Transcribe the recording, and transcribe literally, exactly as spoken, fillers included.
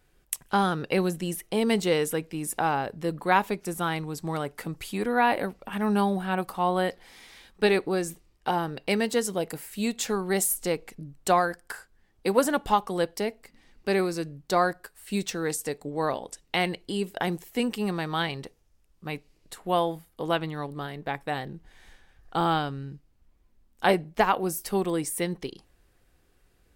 um, it was these images, like these, uh, the graphic design was more like computerized, or I don't know how to call it, but it was um, images of like a futuristic, dark, it wasn't apocalyptic, but it was a dark, futuristic world. And Eve, I'm thinking in my mind, my twelve, eleven year old mind back then, um, I, that was totally synthy.